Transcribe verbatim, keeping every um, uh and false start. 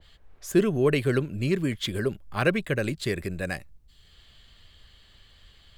சிறு ஓடைகளும் நீர்வீழ்ச்சிகளும் அரபிக் கடலைச் சேர்க்கின்றன.